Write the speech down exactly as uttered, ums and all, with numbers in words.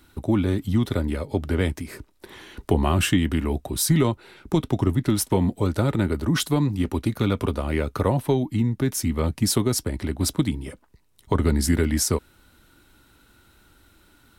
tako le jutranja ob devetih. Po maši je bilo kosilo, pod pokroviteljstvom oltarnega društva je potekala prodaja krofov in peciva, ki so ga spekle gospodinje. Organizirali so